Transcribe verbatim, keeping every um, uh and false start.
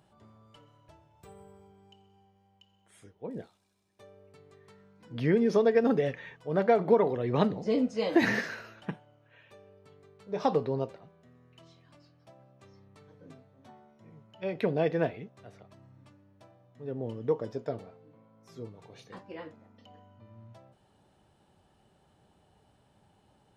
すごいな。牛乳そんだけ飲んでお腹ゴロゴロ言わんの？全然。で、肌どうなった？え、今日泣いてない？朝。でもうどっか行っちゃったのか。巣を残して。諦めた。